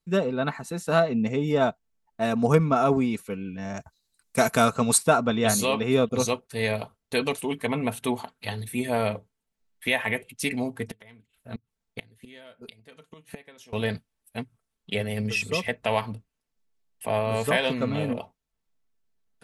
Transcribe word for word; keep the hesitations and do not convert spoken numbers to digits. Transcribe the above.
ده اللي انا حاسسها ان هي آه، مهمه قوي في ال- ك- ك- كمستقبل، يعني اللي بالظبط هي دراسه. بالظبط، هي تقدر تقول كمان مفتوحة، يعني فيها فيها حاجات كتير ممكن تتعمل، فاهم؟ يعني فيها، يعني تقدر تقول فيها كذا شغلانة، فاهم؟ يعني مش مش بالظبط. حتة واحدة. بالظبط ففعلا كمان. آه،